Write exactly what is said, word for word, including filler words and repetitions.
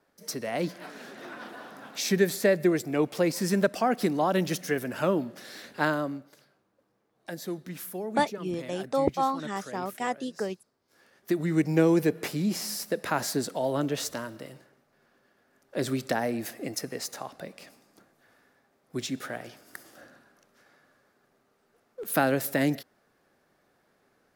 today. Should have said there was no places in the parking lot and just driven home. Um, and so before we jump in, I do just want to pray for us that we would know the peace that passes all understanding as we dive into this topic. Would you pray? Father, thank you